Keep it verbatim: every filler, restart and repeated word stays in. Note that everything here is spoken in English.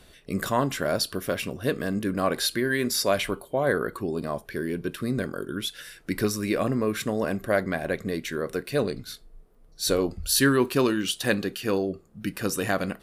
In contrast, professional hitmen do not experience slash require a cooling off period between their murders because of the unemotional and pragmatic nature of their killings. So, serial killers tend to kill because they have an